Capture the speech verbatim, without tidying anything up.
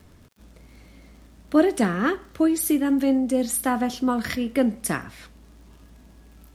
Bore da, pwy sydd am fynd i'r stafell molchi gyntaf?